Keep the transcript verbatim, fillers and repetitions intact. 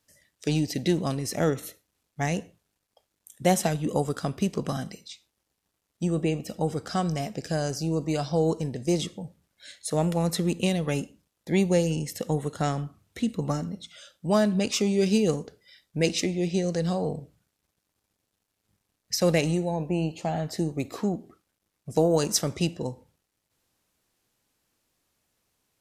for you to do on this earth, right? That's how you overcome people bondage. You will be able to overcome that because you will be a whole individual. So I'm going to reiterate three ways to overcome people bondage. One, make sure you're healed. Make sure you're healed and whole, so that you won't be trying to recoup voids from people